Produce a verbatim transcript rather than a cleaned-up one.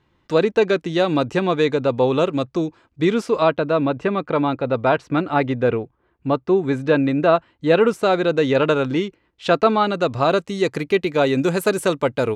ತ್ವರಿತಗತಿಯ ಮಧ್ಯಮ ವೇಗದ ಬೌಲರ್ ಮತ್ತು ಬಿರುಸು ಆಟದ ಮಧ್ಯಮ ಕ್ರಮಾಂಕದ ಬ್ಯಾಟ್ಸ್ಮನ್ ಆಗಿದ್ದರು ಮತ್ತು ವಿಸ್ಡನ್ನಿಂದ ಎರಡು ಸಾವಿರದ ಎರಡರಲ್ಲಿ ಶತಮಾನದ ಭಾರತೀಯ ಕ್ರಿಕೆಟಿಗ ಎಂದು ಹೆಸರಿಸಲ್ಪಟ್ಟರು.